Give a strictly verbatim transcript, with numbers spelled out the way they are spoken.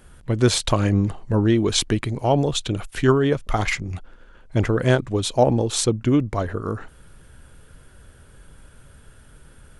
By this time Marie was speaking almost in a fury of passion, and her aunt was almost subdued by her.